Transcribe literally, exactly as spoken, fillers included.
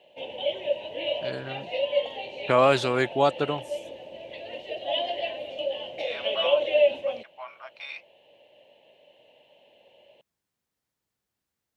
Eh, caballo B cuatro. Bien, bro. Aquí pon, aquí.